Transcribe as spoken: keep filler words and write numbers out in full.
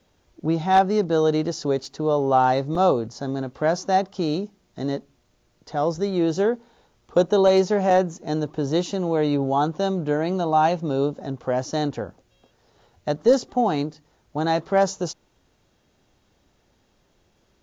we have the ability to switch to a live mode. So I'm going to press that key, and it tells the user, put the laser heads in the position where you want them during the live move and press enter. At this point, when I press the